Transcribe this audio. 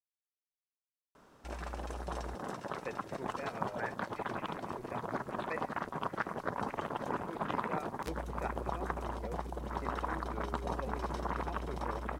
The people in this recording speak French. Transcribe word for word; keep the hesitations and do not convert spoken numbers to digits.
En fait, il faut faire, euh, ouais, il faut, il faut faire beaucoup de fait. Il faut déjà beaucoup d'argent, il y a aussi une question de d'enjeu. Je pense qu'aujourd'hui,